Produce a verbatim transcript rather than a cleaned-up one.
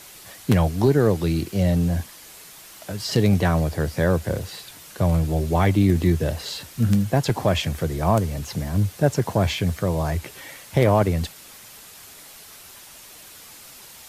you know, literally in uh, sitting down with her therapist going, well, why do you do this? Mm-hmm. That's a question for the audience, man. That's a question for like, hey, audience,